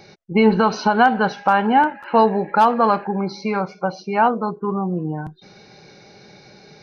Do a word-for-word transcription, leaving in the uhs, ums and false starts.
Dins del Senat d'Espanya fou vocal de la Comissió Especial d'Autonomies.